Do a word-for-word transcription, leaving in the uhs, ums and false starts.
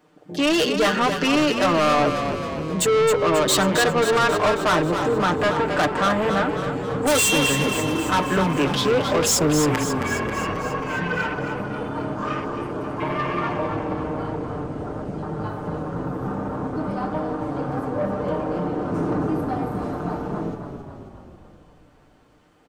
कि यहाँ पे अ, जो अ, शंकर भगवान और पार्वती माता का कथा है ना, वो सुन रहे थे। आप लोग देखिए और सुनिए।